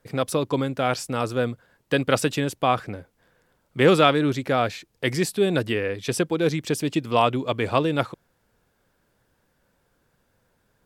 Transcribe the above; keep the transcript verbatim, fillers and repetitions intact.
tak napsal komentář s názvem Ten prasečinec páchne. V jeho závěru říkáš, existuje naděje, že se podaří přesvědčit vládu, aby haly na cho-